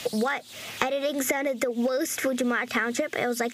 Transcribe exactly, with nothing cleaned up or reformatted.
what editing sounded the worst for Jamar Township. It was like